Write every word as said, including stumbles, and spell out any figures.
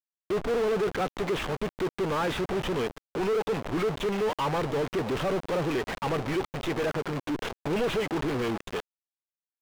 উপরওয়ালাদের কাছ থেকে সঠিক তথ্য না এসে পৌঁছনোয় কোনো রকম ভুলের জন্য আমার দলকে দোষারোপ করা হলে আমার বিরক্তি চেপে রাখা কিন্তু ক্রমশই কঠিন হয়ে উঠছে।